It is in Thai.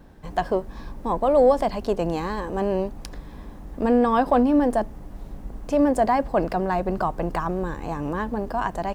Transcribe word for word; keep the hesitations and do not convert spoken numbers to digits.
แต่คือหมอก็รู้ว่าเศรษฐกิจอย่างเงี้ยมันมันน้อยคนที่มันจะที่มันจะได้ผลกำไรเป็นกอบเป็นกำอ่ะอย่างมากมันก็อาจจะได้